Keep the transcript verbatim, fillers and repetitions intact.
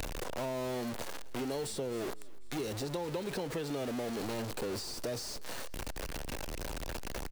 Um, you know, so yeah, just don't don't become a prisoner of the moment, man, because that's